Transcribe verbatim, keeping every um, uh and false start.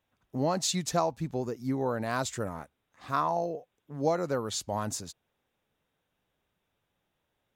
once you tell people that you are an astronaut, how, what are their responses?